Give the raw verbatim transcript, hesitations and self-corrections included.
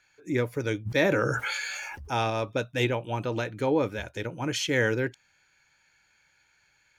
you know, for the better, uh, but they don't want to let go of that. They don't want to share their